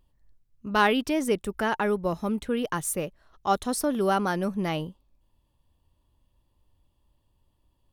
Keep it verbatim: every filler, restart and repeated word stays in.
বাৰীতে জেতুকা আৰু বহমথুৰি আছে অথচ লোৱা মানুহ নাই